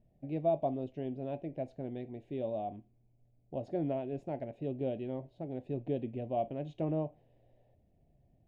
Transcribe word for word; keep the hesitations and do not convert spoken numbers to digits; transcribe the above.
give up on those dreams, and I think that's going to make me feel, um, well, it's going to not, it's not going to feel good, you know, it's not going to feel good to give up, and I just don't know,